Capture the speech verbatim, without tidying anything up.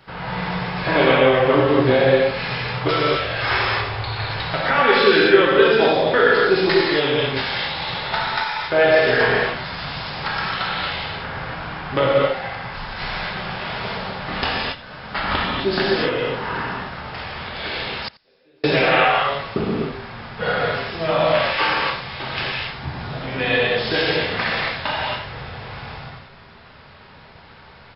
Hello, Purple Day. But I probably should have drilled this hole first. This would have been faster. But just a little.